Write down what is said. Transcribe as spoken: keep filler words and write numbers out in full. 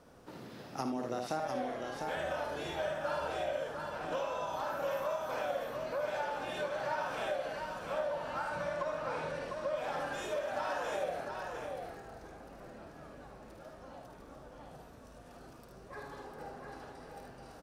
Amordazar, amordazar.